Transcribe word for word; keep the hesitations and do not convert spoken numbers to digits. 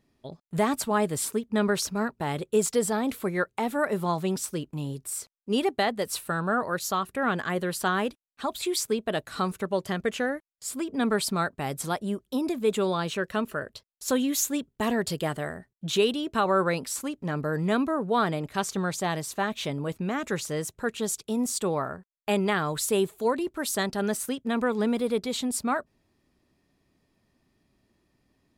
That's why the Sleep Number Smart Bed is designed for your ever-evolving sleep needs. Need a bed that's firmer or softer on either side? Helps you sleep at a comfortable temperature? Sleep Number Smart Beds let you individualize your comfort, so you sleep better together. J D Power ranks Sleep Number number one in customer satisfaction with mattresses purchased in-store. And now, save forty percent on the Sleep Number Limited Edition Smart